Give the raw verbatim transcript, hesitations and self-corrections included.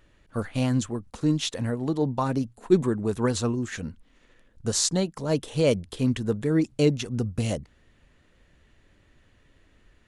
Her hands were clenched and her little body quivered with resolution. The snake-like head came to the very edge of the bed.